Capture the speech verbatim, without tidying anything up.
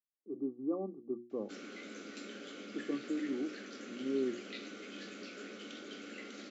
et de viande de porc. C'est un peu lourd, mais